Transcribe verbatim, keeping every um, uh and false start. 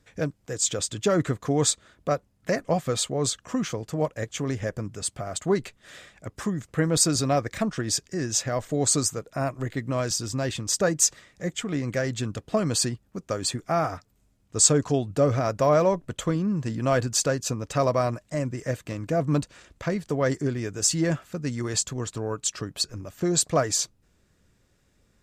And that's just a joke, of course, but that office was crucial to what actually happened this past week. Approved premises in other countries is how forces that aren't recognised as nation-states actually engage in diplomacy with those who are. The so-called Doha dialogue between the United States and the Taliban and the Afghan government paved the way earlier this year for the U S to withdraw its troops in the first place.